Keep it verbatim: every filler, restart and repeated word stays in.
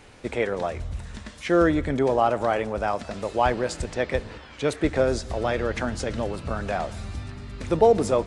Indicator light. Sure, you can do a lot of riding without them, but why risk the ticket just because a light or a turn signal was burned out? If the bulb is okay,